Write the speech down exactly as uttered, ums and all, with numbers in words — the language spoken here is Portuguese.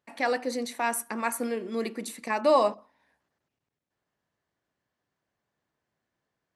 Aquela que a gente faz a massa no no liquidificador?